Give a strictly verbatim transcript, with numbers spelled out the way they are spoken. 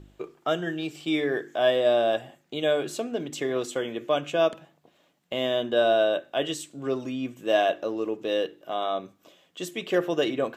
underneath here, I, uh, you know, some of the material is starting to bunch up, and uh, I just relieved that a little bit. Um, just be careful that you don't